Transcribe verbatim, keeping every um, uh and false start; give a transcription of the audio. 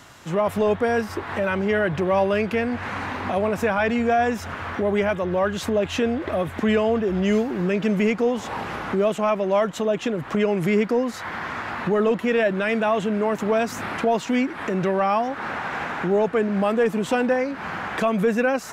Ralph Lopez, and I'm here at Doral Lincoln. I want to say hi to you guys, where we have the largest selection of pre-owned and new Lincoln vehicles. We also have a large selection of pre-owned vehicles. We're located at nine thousand Northwest twelfth Street in Doral. We're open Monday through Sunday. Come visit us.